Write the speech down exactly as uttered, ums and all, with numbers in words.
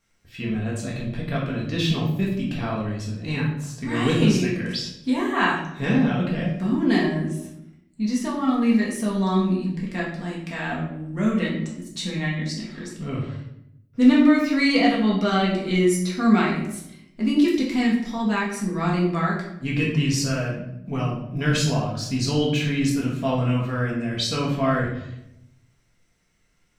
few minutes, I can pick up an additional fifty calories of ants to go with the Right. Snickers. Yeah. Yeah, okay. Bonus. You just don't want to leave it so long that you pick up like a rodent is chewing on your Snickers. Oh. The number three edible bug is termites. I think you have to kind of pull back some rotting bark. You get these, uh, well, nurse logs, these old trees that have fallen over, and they're so far